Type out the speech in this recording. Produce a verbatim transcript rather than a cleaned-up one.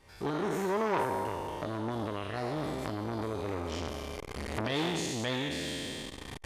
en el món de la ràdio, en el món de la televisió. Menys, menys